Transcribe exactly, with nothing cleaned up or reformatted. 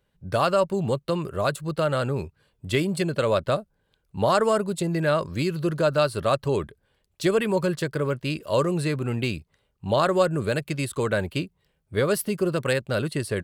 దాదాపు మొత్తం రాజ్పుతానాను జయించిన తరువాత, మార్వార్కు చెందిన వీర్ దుర్గాదాస్ రాథోడ్ చివరి మొఘల్ చక్రవర్తి ఔరంగజేబు నుండి మార్వార్ను వెనక్కి తీసుకోవడానికి వ్యవస్థీకృత ప్రయత్నాలు చేశాడు.